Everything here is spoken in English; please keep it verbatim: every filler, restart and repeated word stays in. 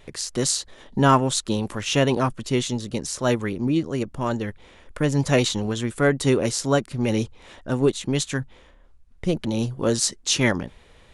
This novel scheme for shutting off petitions against slavery immediately upon their presentation was referred to a select committee of which Mister Pinckney was chairman.